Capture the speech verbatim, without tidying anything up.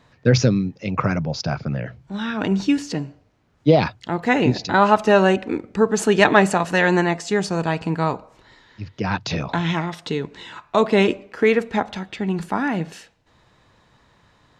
There's some incredible stuff in there. Wow. In Houston. Yeah. Okay. Houston. I'll have to like purposely get myself there in the next year so that I can go. You've got to. I have to. Okay. Creative Pep Talk turning five.